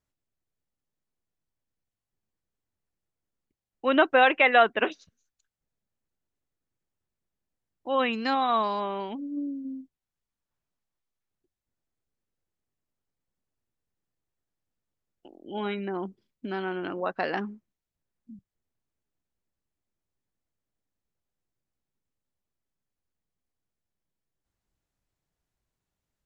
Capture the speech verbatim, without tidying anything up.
Uno peor que el otro. Uy, no. Uy, no. No, no, no, no, guacala.